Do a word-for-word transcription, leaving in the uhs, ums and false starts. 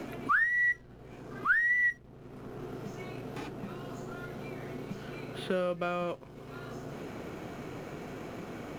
So about